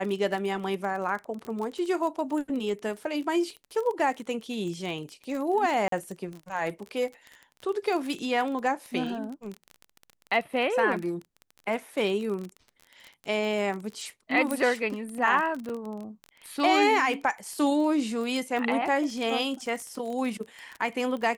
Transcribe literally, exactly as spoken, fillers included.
amiga da minha mãe vai lá, compra um monte de roupa bonita. Eu falei, mas que lugar que tem que ir, gente? Que rua é essa que vai? Porque tudo que eu vi... E é um lugar feio. Uhum. É feio? Sabe? É feio. É, vou te, é desorganizado? Sujo? É, aí, sujo, isso. É muita é, gente, é sujo. Aí tem lugar